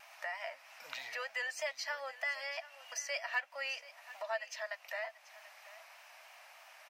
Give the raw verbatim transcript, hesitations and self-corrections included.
है, जो दिल से अच्छा होता है उसे हर कोई बहुत अच्छा लगता है।